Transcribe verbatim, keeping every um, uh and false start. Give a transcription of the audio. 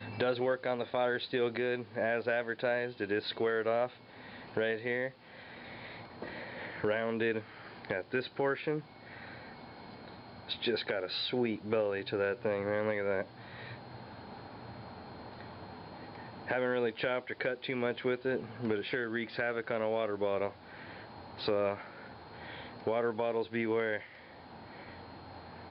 Does work on the fodder steel good as advertised. It is squared off right here, rounded at this portion. It's just got a sweet belly to that thing, man. Look at that. Haven't really chopped or cut too much with it, but it sure wreaks havoc on a water bottle. So, water bottles beware.